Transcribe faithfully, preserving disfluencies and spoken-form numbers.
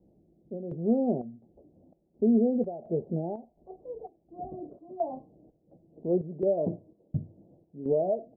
in his room. What do you think about this, Matt? I think it's really cool. Where'd you go? You what?